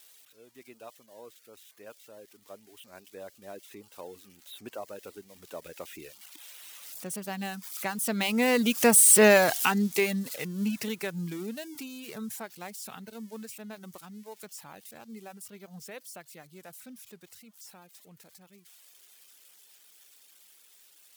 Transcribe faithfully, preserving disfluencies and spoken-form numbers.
Wir gehen davon aus, dass derzeit im brandenburgischen Handwerk mehr als zehntausend Mitarbeiterinnen und Mitarbeiter fehlen. Das ist eine ganze Menge. Liegt das äh, an den niedrigen Löhnen, die im Vergleich zu anderen Bundesländern in Brandenburg gezahlt werden? Die Landesregierung selbst sagt ja, jeder fünfte Betrieb zahlt unter Tarif.